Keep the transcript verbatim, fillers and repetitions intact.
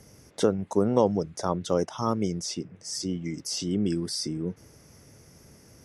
儘管我們站在他面前是如此渺小